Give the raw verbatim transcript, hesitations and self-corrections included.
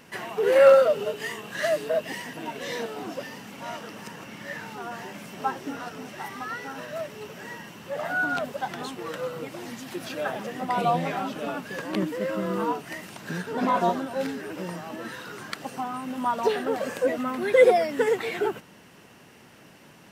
Normal om. Normal om.